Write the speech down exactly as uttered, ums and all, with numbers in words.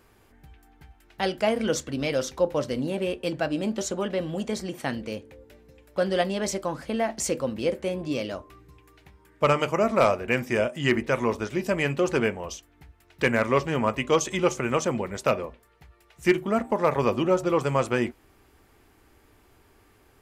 Al caer los primeros copos de nieve, el pavimento se vuelve muy deslizante. Cuando la nieve se congela, se convierte en hielo. Para mejorar la adherencia y evitar los deslizamientos debemos tener los neumáticos y los frenos en buen estado, circular por las rodaduras de los demás vehículos,